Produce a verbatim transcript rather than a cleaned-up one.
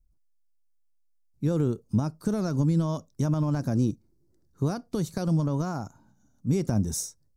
夜、真っ暗なゴミの山の中にふわっと光るものが見えたんです。